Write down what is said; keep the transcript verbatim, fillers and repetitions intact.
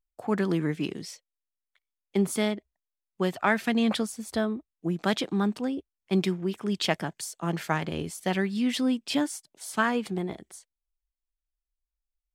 quarterly reviews. Instead, with our financial system, we budget monthly and do weekly checkups on Fridays that are usually just five minutes.